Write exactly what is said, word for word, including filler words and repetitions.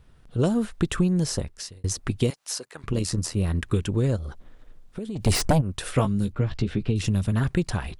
Love between the sexes begets a complacency and goodwill, very distinct from the gratification of an appetite